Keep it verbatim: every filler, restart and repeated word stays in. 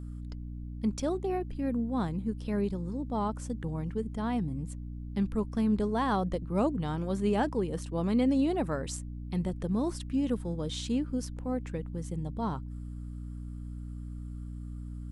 until there appeared one who carried a little box adorned with diamonds and proclaimed aloud that Grognon was the ugliest woman in the universe, and that the most beautiful was she whose portrait was in the box.